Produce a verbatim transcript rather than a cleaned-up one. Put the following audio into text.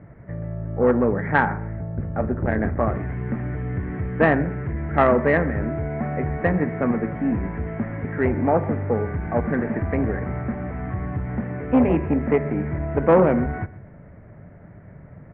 or lower half, of the clarinet body. Then, Karl Behrmann extended some of the keys to create multiple alternative fingerings. In eighteen fifty, the Bohem